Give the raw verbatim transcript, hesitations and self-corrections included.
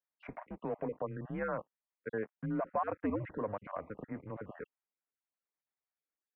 soprattutto dopo la pandemia, eh, la parte, non dico la maggioranza, perché non è vero,